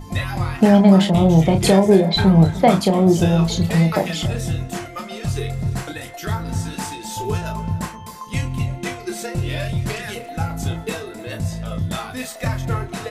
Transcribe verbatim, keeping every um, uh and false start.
因为那个时候你在焦虑的是你在焦虑这件事情本身。